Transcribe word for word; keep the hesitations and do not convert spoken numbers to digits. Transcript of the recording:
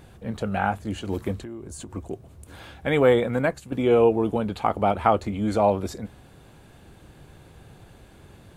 into math you should look into. It's super cool. Anyway, in the next video, we're going to talk about how to use all of this in